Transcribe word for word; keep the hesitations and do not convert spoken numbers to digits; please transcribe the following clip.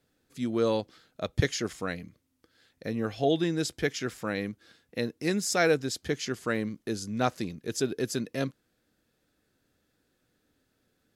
if you will, a picture frame. And you're holding this picture frame, and inside of this picture frame is nothing. It's a it's an empty